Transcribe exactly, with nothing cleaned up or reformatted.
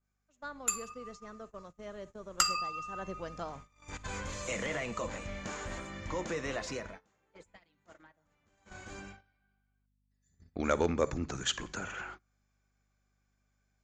Nos vamos, yo estoy deseando conocer todos los detalles. Ahora te cuento. Herrera en COPE. COPE de la Sierra. Estar informado. Una bomba a punto de explotar.